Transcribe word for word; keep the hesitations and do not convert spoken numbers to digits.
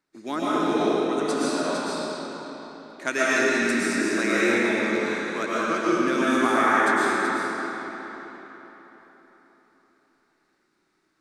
One bowl for the salt. Cut it into pieces like a but put no fire to it.